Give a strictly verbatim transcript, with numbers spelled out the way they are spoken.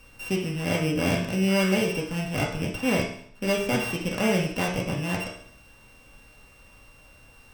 Seeking her everywhere, and we were amazed to find her up in a turret, where they said she could only be stopped by magic.